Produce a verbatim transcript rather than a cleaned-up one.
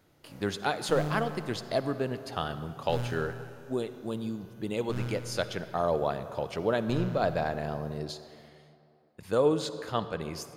There's, I, sorry, I don't think there's ever been a time when culture, when, when you've been able to get such an R O I in culture. What I mean by that, Alan, is those companies